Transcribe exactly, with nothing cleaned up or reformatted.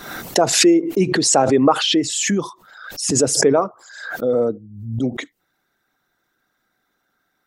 tu as fait et que ça avait marché sur ces aspects-là. Euh, donc,